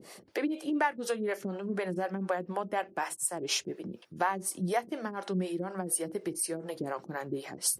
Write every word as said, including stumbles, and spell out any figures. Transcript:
ببینید این برگزاری رفراندوم به نظر من باید ما در بسترش ببینیم. وضعیت مردم ایران وضعیت بسیار نگران کننده ای هست.